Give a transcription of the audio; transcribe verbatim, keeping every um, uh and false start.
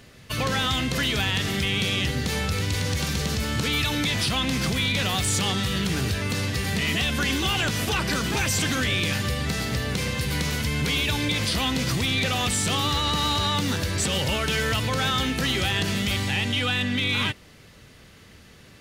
Around for you and me. We don't get drunk, we get awesome. And every motherfucker best agree. We don't get drunk, we get awesome. So order up around for you and me, and you and me.